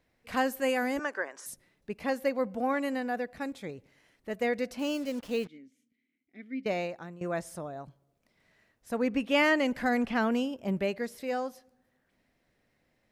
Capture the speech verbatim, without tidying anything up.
because they are immigrants, because they were born in another country, that they're detained in cages every day on U S soil. So we began in Kern County in Bakersfield.